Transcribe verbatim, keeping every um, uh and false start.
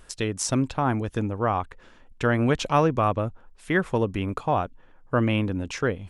stayed some time within the rock, during which Ali Baba, fearful of being caught, remained in the tree.